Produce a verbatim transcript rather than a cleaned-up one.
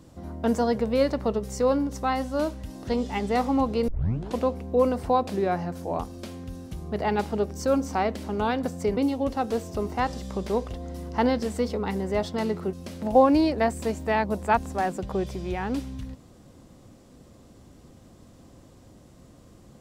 Unsere gewählte Produktionsweise bringt ein sehr homogenes Produkt ohne Vorblüher hervor. Mit einer Produktionszeit von neun bis zehn Mini-Router bis zum Fertigprodukt handelt es sich um eine sehr schnelle Kultivierung. Vroni lässt sich sehr gut satzweise kultivieren.